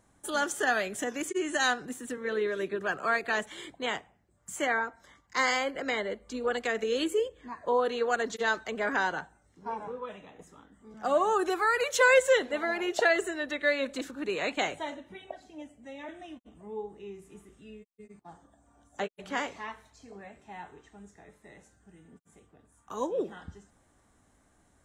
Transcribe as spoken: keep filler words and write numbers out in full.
Love sewing. So this is um this is a really, really good one. All right, guys. Now, Sarah and Amanda, do you want to go the easy no. or do you want to jump and go harder? harder. We want to go this one. No. Oh, they've already chosen. They've already chosen a degree of difficulty. Okay. So the pretty much thing is the only rule is is that you so okay. you have to work out which ones go first, put it in sequence. Oh. You can't just